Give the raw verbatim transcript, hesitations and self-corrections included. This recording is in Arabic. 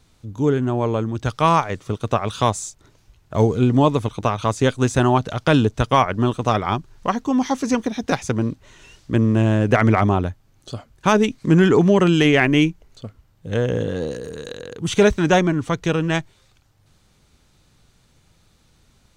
تقول انه والله المتقاعد في القطاع الخاص او الموظف في القطاع الخاص يقضي سنوات اقل للتقاعد من القطاع العام، راح يكون محفز يمكن حتى احسن من من دعم العماله. صح. هذه من الامور اللي يعني صح. آه مشكلتنا دائما نفكر انه